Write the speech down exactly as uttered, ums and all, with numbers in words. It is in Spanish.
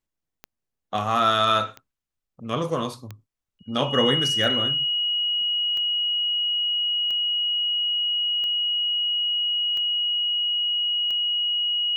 Ah, no lo conozco. No, pero voy a investigarlo, ¿eh?